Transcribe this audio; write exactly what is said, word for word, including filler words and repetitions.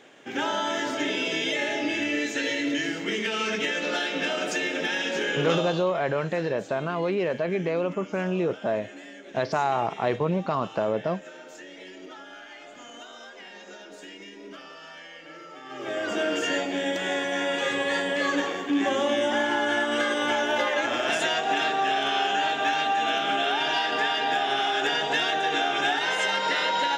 Android का जो advantage रहता है ना वो ये रहता है कि डेवलपर फ्रेंडली होता है। ऐसा आईफोन में कहाँ होता है बताओ?